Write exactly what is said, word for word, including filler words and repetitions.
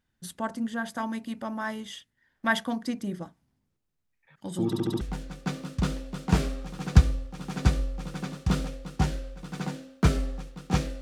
O Sporting já está uma equipa mais, mais competitiva. Os últimos...